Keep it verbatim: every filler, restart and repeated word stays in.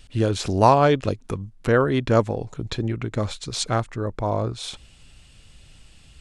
He has lied like the very devil, continued Augustus after a pause.